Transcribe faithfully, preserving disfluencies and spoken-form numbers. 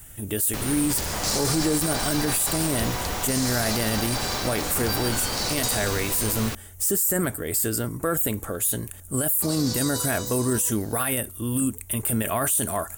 who disagrees or who does not understand gender identity, white privilege, anti-racism, systemic racism, birthing person, left-wing Democrat voters who riot, loot, and commit arson are